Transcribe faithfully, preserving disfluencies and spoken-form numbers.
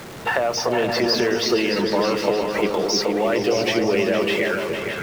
have something too seriously in a bar full of people, so why don't you wait out here?